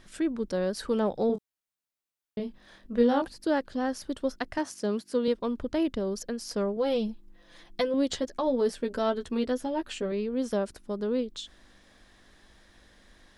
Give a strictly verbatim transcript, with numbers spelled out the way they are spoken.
Freebooters who now all belonged to a class which was accustomed to live on potatoes and sour whey, and which had always regarded meat as a luxury reserved for the rich.